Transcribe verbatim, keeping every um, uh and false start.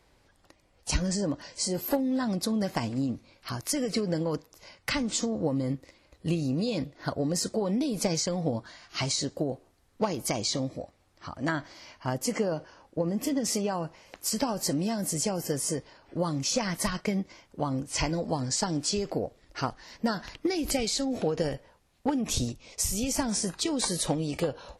讲的是什么？是风浪中的反应。好，这个就能够看出我们里面，我们是过内在生活还是过外在生活。好，那啊，这个我们真的是要知道怎么样子叫做是往下扎根，往才能往上结果。好，那内在生活的问题实际上是就是从一个